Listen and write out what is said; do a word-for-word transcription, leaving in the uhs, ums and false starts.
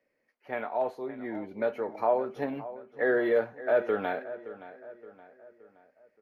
can also use Metropolitan Area Ethernet.